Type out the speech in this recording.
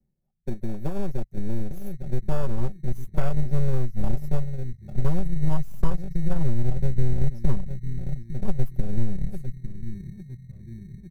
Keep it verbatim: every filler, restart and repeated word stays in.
Todas as vezes declarou estado de emergência desde dia sete de janeiro de dois mil e vinte e um.